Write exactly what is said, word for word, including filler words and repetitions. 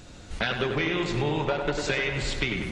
And the wheels move at the same speed.